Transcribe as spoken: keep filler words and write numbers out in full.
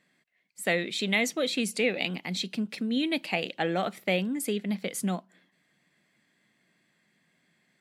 So she knows what she's doing and she can communicate a lot of things, even if it's not